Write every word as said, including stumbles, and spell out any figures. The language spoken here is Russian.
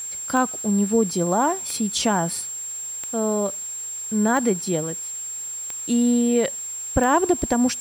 как у него дела сейчас, э, надо делать. И правда, потому что